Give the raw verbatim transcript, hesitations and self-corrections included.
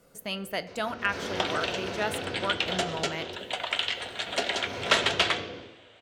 things that don't actually work. They just work in the moment.